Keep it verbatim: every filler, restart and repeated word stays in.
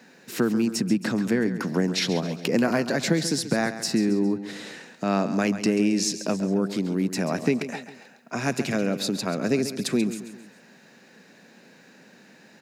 for me to become very Grinch-like. And I, I trace this back to uh, my days of working retail. I think I had to count it up sometime. I think it's between